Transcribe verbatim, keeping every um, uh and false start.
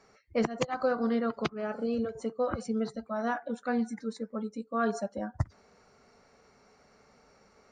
Esaterako, eguneroko beharrei lotzeko ezinbestekoa da euskal instituzio politikoa izatea.